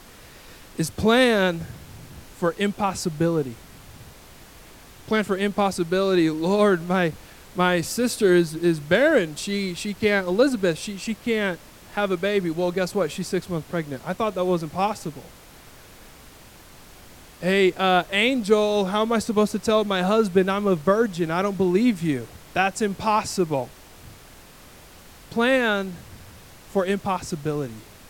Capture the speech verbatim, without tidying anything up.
is plan for impossibility. Plan for impossibility. Lord, my my sister is, is barren. She she can't, Elizabeth, she, she can't have a baby. Well, guess what? She's six months pregnant. I thought that was impossible. Hey, uh, Angel, how am I supposed to tell my husband I'm a virgin? I don't believe you. That's impossible. Plan for impossibility.